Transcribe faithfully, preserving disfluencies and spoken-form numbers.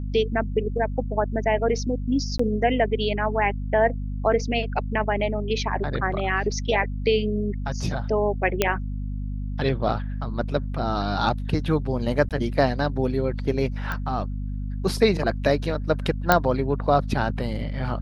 देखना बिल्कुल, आपको बहुत मजा आएगा। और इसमें इतनी सुंदर लग रही है ना वो एक्टर, और इसमें एक अपना वन एंड ओनली शाहरुख अरे खान है यार, वाह। उसकी एक्टिंग अच्छा। तो बढ़िया। अरे वाह, मतलब आ, आपके जो बोलने का तरीका है ना बॉलीवुड के लिए, आ, उससे ही झलकता है कि मतलब कितना बॉलीवुड को आप चाहते हैं।